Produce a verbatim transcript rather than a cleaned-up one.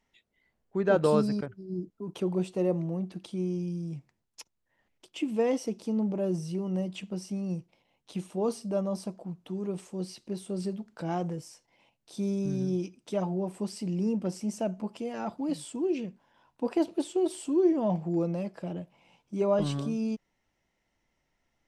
O Cuidadosa, que, cara. o que eu gostaria muito que, que tivesse aqui no Brasil, né? Tipo assim, que fosse da nossa cultura, fosse pessoas educadas, Uhum. que, que a rua fosse limpa, assim, sabe? Porque a rua é suja. Porque as pessoas sujam a rua, né, cara? E eu acho Uhum. que